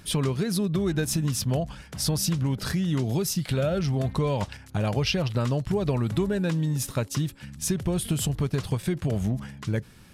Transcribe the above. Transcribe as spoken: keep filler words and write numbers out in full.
sur le réseau d'eau et d'assainissement, sensible au tri et au recyclage ou encore à la recherche d'un emploi dans le domaine administratif. Ces postes sont peut-être faits pour vous. La